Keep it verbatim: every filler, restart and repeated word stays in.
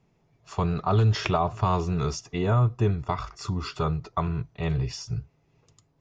Von allen Schlafphasen ist er dem Wachzustand am ähnlichsten.